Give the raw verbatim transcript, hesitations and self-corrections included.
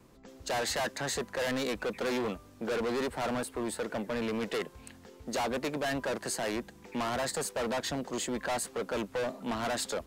चारशे अठरा शेतकऱ्यांनी एकत्र येऊन Garbhagiri farmers producer company limited, जागतिक बँक अर्थसहाय्यित महाराष्ट्र स्पर्धाक्षम कृषी विकास प्रकल्प महाराष्ट्र